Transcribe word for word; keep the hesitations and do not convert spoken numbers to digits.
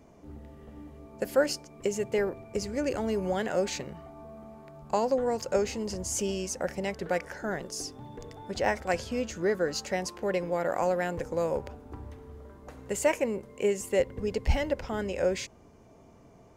The first is that there is really only one ocean. All the world's oceans and seas are connected by currents, which act like huge rivers transporting water all around the globe. The second is that we depend upon the ocean